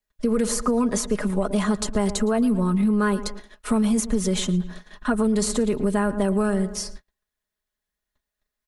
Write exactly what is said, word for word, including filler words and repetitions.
They would have scorned to speak of what they had to bear to anyone who might, from his position, have understood it without their words.